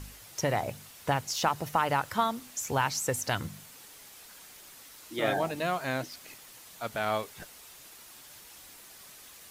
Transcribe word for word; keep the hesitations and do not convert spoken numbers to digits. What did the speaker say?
today. That's shopify.com slash system. Yeah. So I want to now ask about